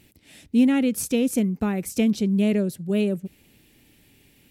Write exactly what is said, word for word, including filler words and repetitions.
The United States, and by extension NATO's way of